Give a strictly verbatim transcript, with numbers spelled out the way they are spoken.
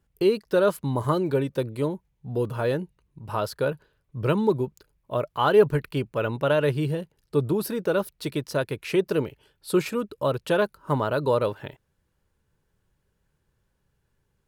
एक तरफ महान गणितज्ञों बोधायन, भास्कर, ब्रह्मगुप्त और आर्यभट्ट की परंपरा रही है तो दूसरी तरफ चिकित्सा के क्षेत्र में सुश्रुत और चरक हमारा गौरव हैं।